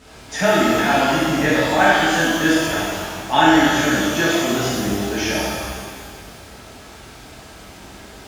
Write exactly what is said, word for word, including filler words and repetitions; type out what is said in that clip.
tell you how you can get a five percent discount on your insurance just for listening to the show.